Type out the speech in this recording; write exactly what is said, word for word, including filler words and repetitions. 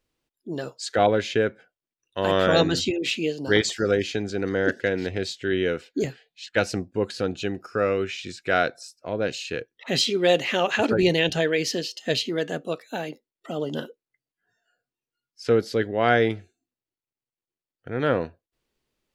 No. Scholarship on I promise you she is not. Race relations in America and the history of yeah. She's got some books on Jim Crow. She's got all that shit. Has she read How How to like, Be an Anti-Racist? Has she read that book? I probably not. So it's like, why? I don't know.